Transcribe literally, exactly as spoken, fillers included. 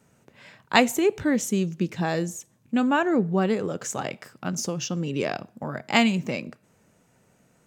I say perceive because no matter what it looks like on social media or anything,